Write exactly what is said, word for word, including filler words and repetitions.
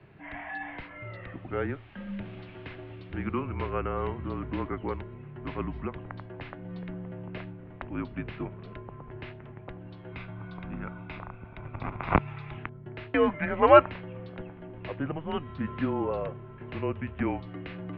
Gaya may gano'n, lima ka na dua kakuan, dua kalublak tuyok dito iya video, video selamat update naman sunod video, uh, sunod video